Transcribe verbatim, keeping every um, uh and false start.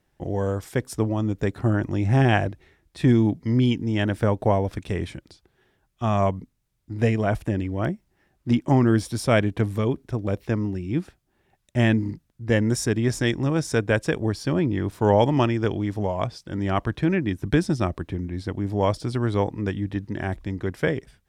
or fix the one that they currently had to meet in the N F L qualifications. Uh, they left anyway. The owners decided to vote to let them leave. And then the city of Saint Louis said, that's it. We're suing you for all the money that we've lost and the opportunities, the business opportunities that we've lost as a result and that you didn't act in good faith.